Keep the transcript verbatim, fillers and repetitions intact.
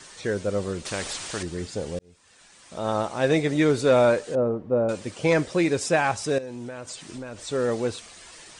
shared that over text pretty recently. Uh, I think of you as uh, uh, the the complete assassin, Matsura Wisp